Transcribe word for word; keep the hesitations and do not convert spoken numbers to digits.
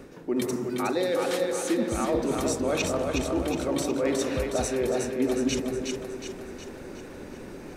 Und alle sind auch durch das Neustart-Kulturprogramm so weit, dass sie wieder den